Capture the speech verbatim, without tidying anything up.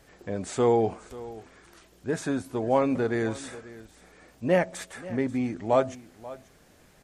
And so this is the one that is next, maybe lodged